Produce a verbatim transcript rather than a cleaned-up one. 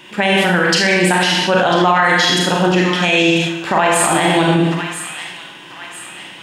praying for her return. He's actually put a large, he's put a one hundred K price on anyone who